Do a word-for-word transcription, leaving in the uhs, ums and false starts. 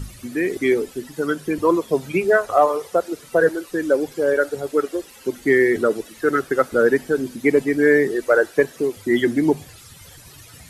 de que precisamente no los obliga a avanzar necesariamente en la búsqueda de grandes acuerdos, porque la oposición, en este caso la derecha, ni siquiera tiene eh, para el tercio que ellos mismos